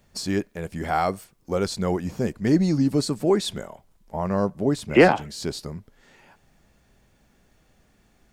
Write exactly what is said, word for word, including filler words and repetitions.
see it. And if you have, let us know what you think. Maybe leave us a voicemail on our voice messaging yeah. system.